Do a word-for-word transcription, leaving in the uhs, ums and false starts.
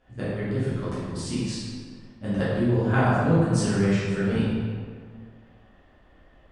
that your difficulty will cease, and that you will have no consideration for me.